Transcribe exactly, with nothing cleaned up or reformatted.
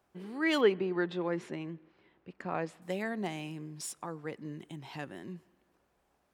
really be rejoicing because their names are written in heaven.